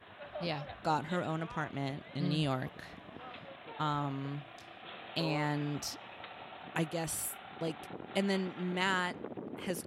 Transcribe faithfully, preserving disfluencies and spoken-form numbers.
Yeah. Got her own apartment in mm. New York. Um, and I guess, like, and then Matt has